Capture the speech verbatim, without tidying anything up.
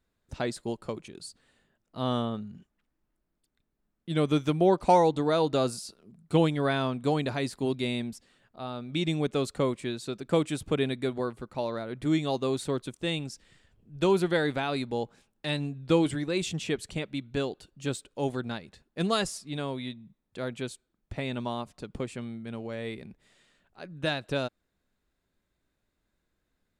high school coaches. Um, you know, the the more Karl Dorrell does going around, going to high school games, um, meeting with those coaches, so the coaches put in a good word for Colorado, doing all those sorts of things, those are very valuable, and those relationships can't be built just overnight, unless, you know, you are just paying them off to push them in a way, and that uh,